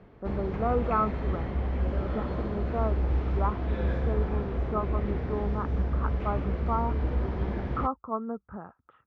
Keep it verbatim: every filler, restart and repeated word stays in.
When they lay down to rest, they were definitely dead. Yes, the stable, the dog on the doormat, the cat by the fire, and the cock on the perch.